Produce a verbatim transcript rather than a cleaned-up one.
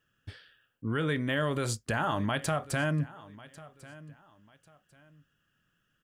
really narrow this down. My top ten. My top ten.